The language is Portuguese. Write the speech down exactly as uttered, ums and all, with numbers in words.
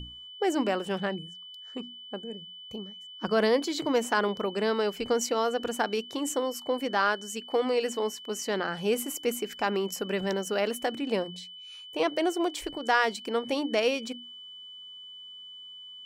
Mas um belo jornalismo. Adorei. Tem mais. Agora, antes de começar um programa, eu fico ansiosa para saber quem são os convidados e como eles vão se posicionar. Esse, especificamente, sobre a Venezuela, está brilhante. Tem apenas uma dificuldade, que não tem ideia de